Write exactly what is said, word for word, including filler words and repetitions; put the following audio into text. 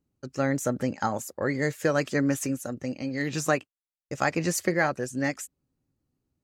learn something else, or you feel like you're missing something and you're just like, if I could just figure out this next